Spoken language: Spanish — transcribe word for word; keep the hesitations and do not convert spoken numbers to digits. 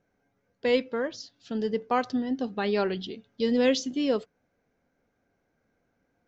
Papers from the Department of Biology, University of